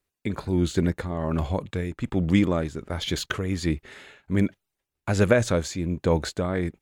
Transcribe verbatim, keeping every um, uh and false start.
enclosed in a car on a hot day, people realise that that's just crazy. I mean, as a vet, I've seen dogs die